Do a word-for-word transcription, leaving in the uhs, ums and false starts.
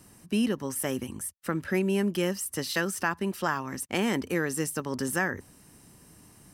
Beatable savings, from premium gifts to show-stopping flowers and irresistible dessert.